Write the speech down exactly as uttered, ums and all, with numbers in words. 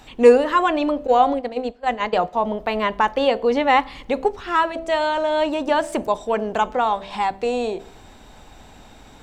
หรือถ้าวันนี้มึงกลัวว่ามึงจะไม่มีเพื่อนนะเดี๋ยวพอมึงไปงานปาร์ตี้กับกูใช่ไหมเดี๋ยวกูพาไปเจอเลยเยอะๆสิบกว่าคนรับรองแฮปปี้